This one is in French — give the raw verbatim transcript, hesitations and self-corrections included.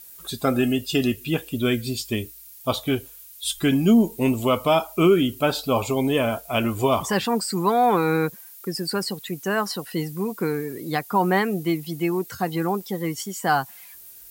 C'est un des métiers les pires qui doit exister. Parce que ce que nous, on ne voit pas, eux, ils passent leur journée à, à le voir. Sachant que souvent, euh, que ce soit sur Twitter, sur Facebook, il euh, y a quand même des vidéos très violentes qui réussissent à,